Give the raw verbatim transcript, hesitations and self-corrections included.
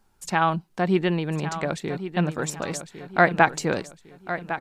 town that he didn't even mean to go to in the first place. All right, back to it. All right, back.